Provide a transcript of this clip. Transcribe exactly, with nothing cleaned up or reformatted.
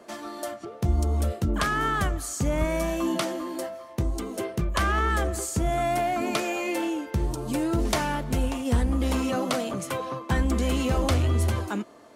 I'm safe, I'm safe. You got me under your wings, under your wings. I'm